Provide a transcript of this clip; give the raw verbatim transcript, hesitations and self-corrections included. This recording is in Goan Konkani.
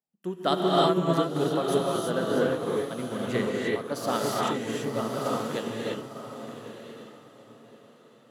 तूं तातूंत मजत करपाक शकता जाल्यार कर आनी म्हणजे म्हाका सांग अशें म्हणून तूं गाणा चालू केलें तें